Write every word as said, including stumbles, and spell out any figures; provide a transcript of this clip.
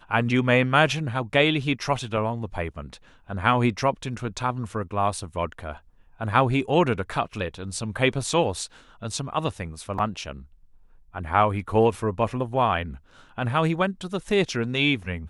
and you may imagine how gaily he trotted along the pavement, and how he dropped into a tavern for a glass of vodka, and how he ordered a cutlet and some caper sauce and some other things for luncheon, and how he called for a bottle of wine, and how he went to the theatre in the evening,